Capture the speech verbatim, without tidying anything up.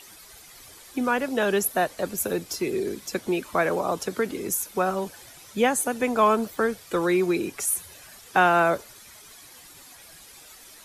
You might have noticed that episode two took me quite a while to produce. Well, yes, I've been gone for three weeks. Uh,